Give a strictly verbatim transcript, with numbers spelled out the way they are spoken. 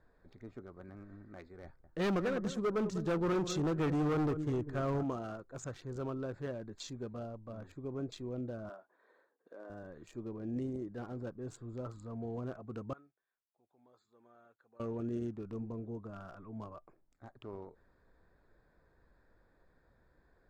cikin shugabannin Najeriya. Eh magana ta shugabanci jagoranci na gari wanda ke kawo ma kasashe zaman lafiya da ci gaba, ba shugabanci wanda shugabanni idan an zaɓe su za su zama wani abu daban ko kuma su zama kamar wani dodon bango ga al'umma ba. To